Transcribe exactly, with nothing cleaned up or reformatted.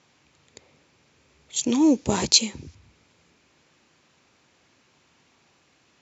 сноу пати